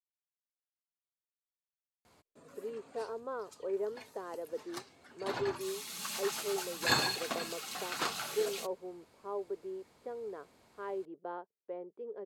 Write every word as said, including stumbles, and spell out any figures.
ꯗ꯭ꯔꯤꯁ꯭ꯌ ꯑꯃ ꯑꯣꯏꯔꯝ ꯇꯥꯔꯕꯗꯤ ꯃꯗꯨꯗꯤ ꯑꯩꯈꯣꯏꯅ ꯌꯥꯝꯗ꯭ꯔꯕꯃꯛꯇ ꯄꯨꯡ ꯑꯍꯨꯝ ꯐꯥꯎꯕꯗꯤ ꯆꯪꯅ ꯍꯥꯏꯔꯤꯕ ꯄꯦꯟꯇꯤꯡ